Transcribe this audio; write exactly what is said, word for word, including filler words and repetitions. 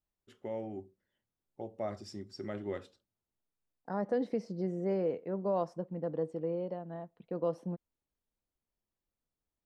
Qual, qual parte, assim, você mais gosta? Ah, é tão difícil dizer. Eu gosto da comida brasileira, né? Porque eu gosto muito.